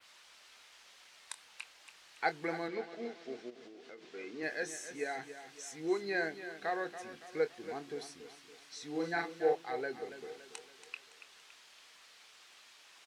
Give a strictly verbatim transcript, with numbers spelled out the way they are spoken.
Agblemenuku vovovo eve nye esia siwo nye karɔti kple tomatosi siwo nya kpɔ ale gbegbe.